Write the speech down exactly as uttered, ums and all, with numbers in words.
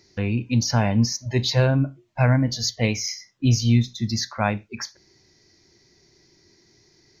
In science, the term parameter space is used to describe experiments.